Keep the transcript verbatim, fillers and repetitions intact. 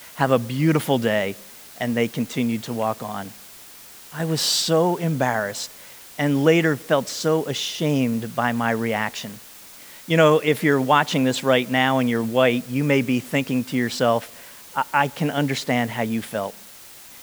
Have a beautiful day. And they continued to walk on. I was so embarrassed and later felt so ashamed by my reaction. You know, if you're watching this right now and you're white, you may be thinking to yourself, I, I can understand how you felt.